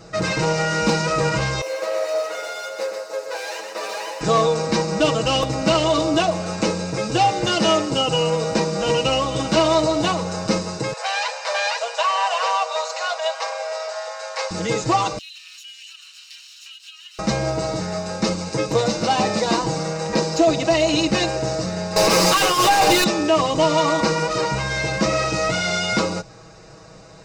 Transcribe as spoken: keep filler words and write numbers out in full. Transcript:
No, no, no, no, no, no. No, no, no, no, no. No, no, no, no. The night owl's coming, and he's walking. But like I told you, baby, I don't love you no more.